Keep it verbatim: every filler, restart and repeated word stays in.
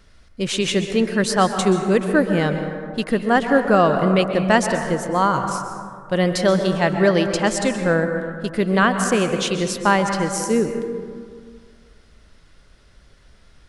If she should think herself too good for him, he could let her go and make the best of his loss. But until he had really tested her, he could not say that she despised his suit.